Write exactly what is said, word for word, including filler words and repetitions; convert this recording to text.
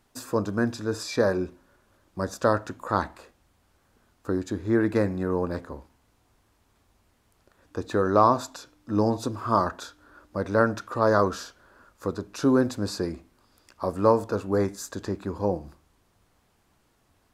fundamentalist shell might start to crack for you to hear again your own echo. That your lost, lonesome heart might learn to cry out for the true intimacy of love that waits to take you home.